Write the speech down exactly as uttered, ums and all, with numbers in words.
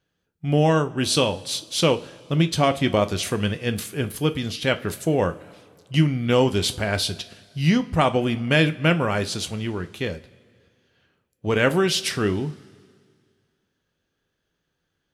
More results. So let me talk to you about this from in, in, in Philippians chapter four. You know this passage. You probably me- memorized this when you were a kid. Whatever is true,